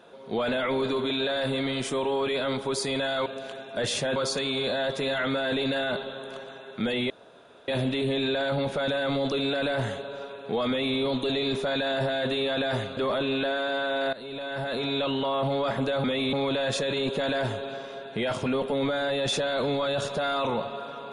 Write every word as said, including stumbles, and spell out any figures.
ونعوذ بالله من شرور أنفسنا وسيئات أعمالنا، من يهده الله فلا مضل له ومن يضلل فلا هادي له، أن لا إله إلا الله وحده لا شريك له، يخلق ما يشاء ويختار